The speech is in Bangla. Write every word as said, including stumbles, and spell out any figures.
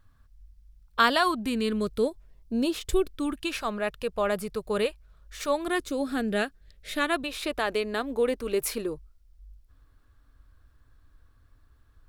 আলাউদ্দিনের মতো নিষ্ঠুর তুর্কি সম্রাটকে পরাজিত করে সোঙরা চৌহানরা সারা বিশ্বে তাদের নাম গড়ে তুলেছিল।